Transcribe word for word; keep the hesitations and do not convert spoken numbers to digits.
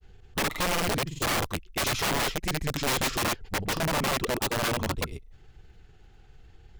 এসে সবার শীতের ঋতু শুরু হতে শুরু বসন্ত ঋতু আগমন ঘটে।